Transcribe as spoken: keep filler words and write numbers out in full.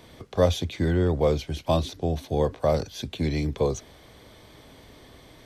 The prosecutor was responsible for prosecuting both